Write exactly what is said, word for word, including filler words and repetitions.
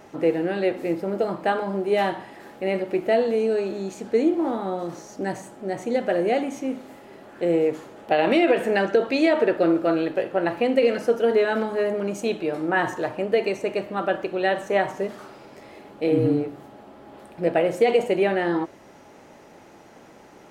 Pero, ¿no? Le, en su momento cuando estábamos un día en el hospital, le digo, ¿y si pedimos una, una silla para diálisis? Eh, para mí me parece una utopía, pero con, con, el, con la gente que nosotros llevamos desde el municipio, más la gente que sé que de forma particular se hace, eh, uh-huh. me parecía que sería una...